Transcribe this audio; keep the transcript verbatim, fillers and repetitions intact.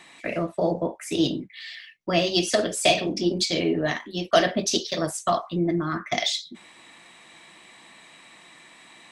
three or four books in, where you've sort of settled into, uh, you've got a particular spot in the market?